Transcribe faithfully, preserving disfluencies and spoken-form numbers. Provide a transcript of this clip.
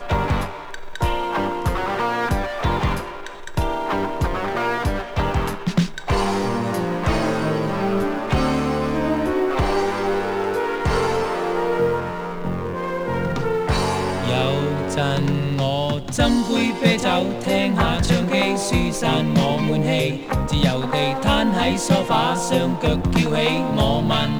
斟杯啤酒，聽下唱 K， 疏散我悶氣，自由地攤喺梳化，雙腳翹起，我慢